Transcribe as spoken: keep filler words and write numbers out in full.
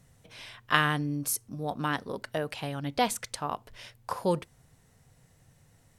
And what might look okay on a desktop could